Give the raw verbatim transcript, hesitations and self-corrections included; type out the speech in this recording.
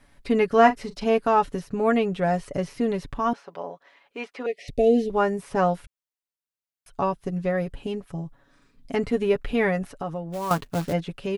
To neglect to take off this morning dress as soon as possible is to expose oneself, often very painful, and to the appearance of a want of education.